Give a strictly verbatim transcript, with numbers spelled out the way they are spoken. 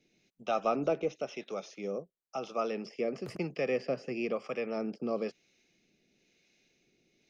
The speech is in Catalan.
Davant d'aquesta situació, als valencians els interessa seguir ofrenant noves...